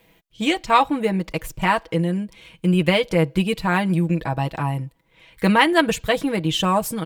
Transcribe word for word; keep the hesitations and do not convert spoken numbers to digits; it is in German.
Hier tauchen wir mit ExpertInnen in die Welt der digitalen Jugendarbeit ein. Gemeinsam besprechen wir die Chancen